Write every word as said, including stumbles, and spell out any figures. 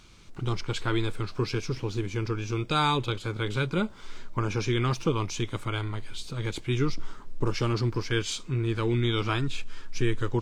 doncs que es acabin de fer uns processos, les divisions horitzontals, etcètera, etcètera. Quan això sigui nostre, doncs sí que farem aquests, aquests pisos, però això no és un procés ni d'un ni dos anys, o sigui que